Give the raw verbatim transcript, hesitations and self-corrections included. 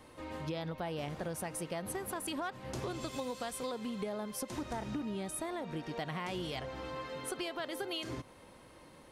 Jangan lupa ya, terus saksikan Sensasi Hot untuk mengupas lebih dalam seputar dunia selebriti tanah air. Setiap hari Senin,